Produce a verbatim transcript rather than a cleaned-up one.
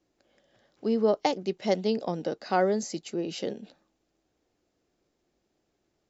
We will act depending on the current situation